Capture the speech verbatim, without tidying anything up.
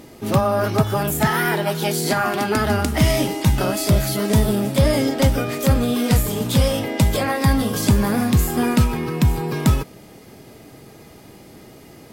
وار بکن سر بکش جان مرا، ای عاشق شده این دل بگو تو میرسی کی که من همیشه مستم.